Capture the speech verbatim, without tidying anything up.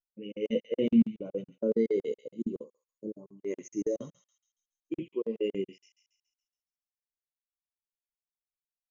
en la venta de, digo, en la universidad y pues